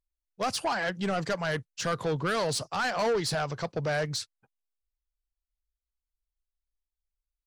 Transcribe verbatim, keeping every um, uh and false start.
Well, that's why I, you know, I've got my charcoal grills. I always have a couple bags